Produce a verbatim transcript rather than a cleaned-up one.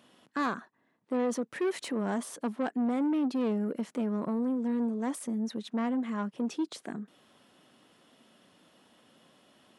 Ah, there is a proof to us of what men may do if they will only learn the lessons which Madam How can teach them.